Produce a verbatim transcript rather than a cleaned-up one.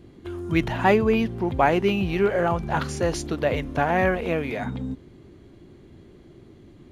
with highways providing year-round access to the entire area.